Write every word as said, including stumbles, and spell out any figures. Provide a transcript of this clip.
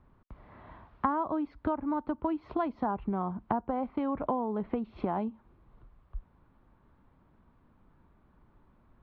A oes gormod o bwyslais arno, a beth yw'r ôl-effeithiau?